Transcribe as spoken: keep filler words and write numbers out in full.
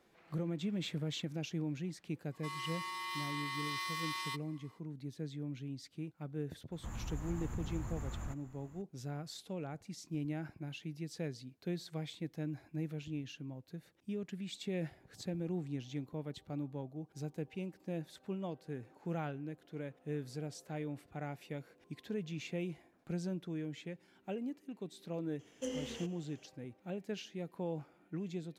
Gromadzimy się właśnie w naszej łomżyńskiej katedrze na jubileuszowym przeglądzie chórów diecezji łomżyńskiej, aby w sposób szczególny podziękować Panu Bogu za sto lat istnienia naszej diecezji. To jest właśnie ten najważniejszy motyw i oczywiście chcemy również dziękować Panu Bogu za te piękne wspólnoty chóralne, które wzrastają w parafiach i które dzisiaj prezentują się, ale nie tylko od strony właśnie muzycznej, ale też jako ludzie z